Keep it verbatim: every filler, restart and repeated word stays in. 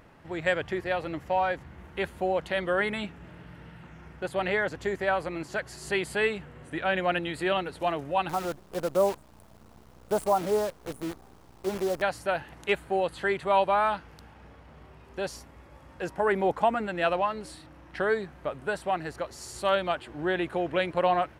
We have a two thousand five F four Tamburini. This one here is a two thousand six C C. It's the only one in New Zealand. It's one of one hundred ever built. This one here is the MV Agusta F four three twelve R. This is probably more common than the other ones, true, but this one has got so much really cool bling put on it.